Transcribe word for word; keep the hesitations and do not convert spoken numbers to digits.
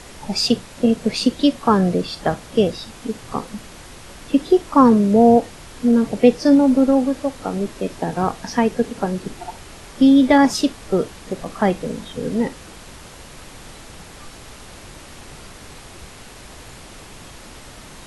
し、えっと、指揮官でしたっけ？指揮官。指揮官も、なんか別のブログとか見てたら、サイトとか見てたら、リーダーシップとか書いてますよね。